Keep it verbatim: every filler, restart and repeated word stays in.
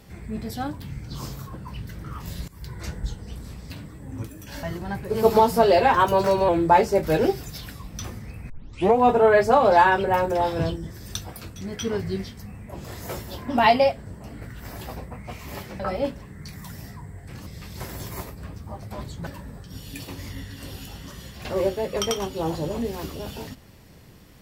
मिठो छ अहिले बनाएको मसला हेर आमा मम बाइसेपहरु पुरो कत्रो रहेछ हौ राम राम राम राम नेचुरल जिम भाइले है Oh, eu tenho que eu tenho que lançar, não é?